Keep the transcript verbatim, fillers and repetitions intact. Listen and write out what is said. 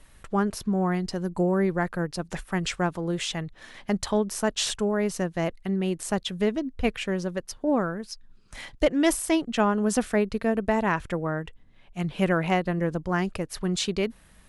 once more into the gory records of the French Revolution and told such stories of it and made such vivid pictures of its horrors that Miss Saint John was afraid to go to bed afterward and hid her head under the blankets when she did